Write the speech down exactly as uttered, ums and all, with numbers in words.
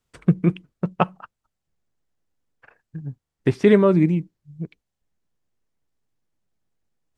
تشتري ماوس جديد.